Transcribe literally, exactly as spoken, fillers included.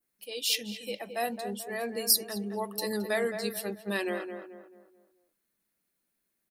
On occasion he abandoned realism and worked in a very different manner.